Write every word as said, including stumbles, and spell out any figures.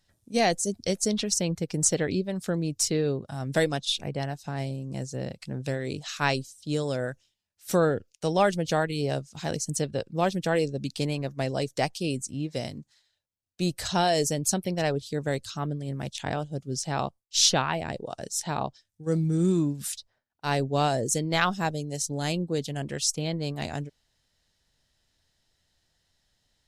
Yeah, it's it's interesting to consider, even for me too, um, very much identifying as a kind of very high feeler. For the large majority of highly sensitive, the large majority of the beginning of my life, decades even, because, and something that I would hear very commonly in my childhood was how shy I was, how removed I was. And now having this language and understanding, I under